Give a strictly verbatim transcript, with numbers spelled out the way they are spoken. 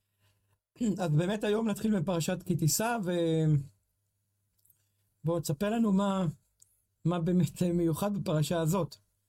אז באמת היום נתחיל בפרשת כי תישא, ובואו תספר לנו מה, מה באמת מיוחד בפרשה הזאת.